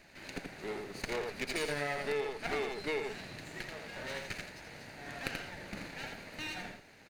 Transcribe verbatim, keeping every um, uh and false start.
Go, go. Get your head around, go, go, go.